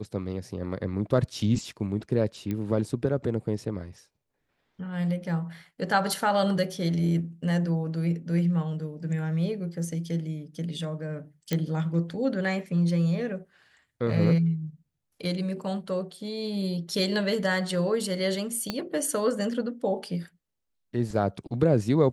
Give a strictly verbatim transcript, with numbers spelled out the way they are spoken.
também, assim, é, ma- é muito artístico, muito criativo, vale super a pena conhecer mais. Ah, legal. Eu tava te falando daquele, né, do, do, do irmão do, do meu amigo, que eu sei que ele, que ele joga, que ele largou tudo, né, enfim, engenheiro. Aham. Ele me contou que, que ele, na verdade, hoje, ele agencia pessoas dentro do poker. Exato. O Brasil é o